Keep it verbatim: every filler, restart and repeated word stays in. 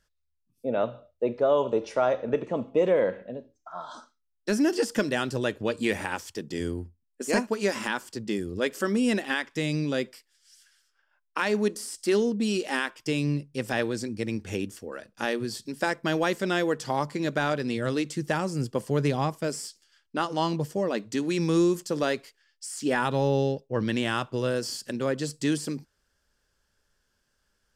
you know, they go, they try, and they become bitter. And it, ah. Doesn't it just come down to like what you have to do? It's yeah. like what you have to do. Like for me in acting, like I would still be acting if I wasn't getting paid for it. I was, in fact, my wife and I were talking about in the early two thousands before The Office, not long before, like, do we move to like Seattle or Minneapolis? And do I just do some